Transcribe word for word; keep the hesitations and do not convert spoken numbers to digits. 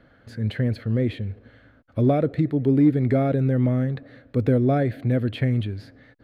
and transformation. A lot of people believe in God in their mind, but their life never changes.